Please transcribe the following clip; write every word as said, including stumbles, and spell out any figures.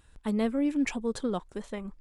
I never even troubled to lock the thing.